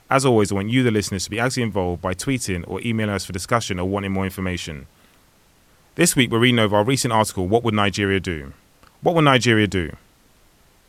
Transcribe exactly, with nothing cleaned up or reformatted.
As always, I want you, the listeners, to be actively involved by tweeting or emailing us for discussion or wanting more information. This week, we're reading over our recent article, What Would Nigeria Do? What would Nigeria do?